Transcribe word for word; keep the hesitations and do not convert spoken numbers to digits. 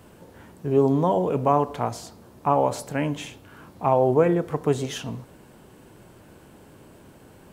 will know about us, our strengths, our value proposition.